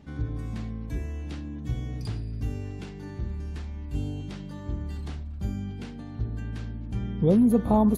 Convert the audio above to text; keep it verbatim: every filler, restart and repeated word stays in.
When the pump